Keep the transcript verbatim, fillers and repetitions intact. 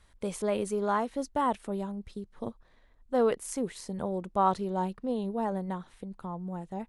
This lazy life is bad for young people, though it suits an old body like me well enough in calm weather.